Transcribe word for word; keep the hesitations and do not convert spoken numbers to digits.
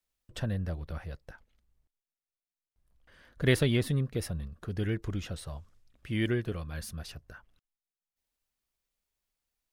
쫓아낸다고도 하였다. 그래서 예수님께서는 그들을 부르셔서 비유를 들어 말씀하셨다.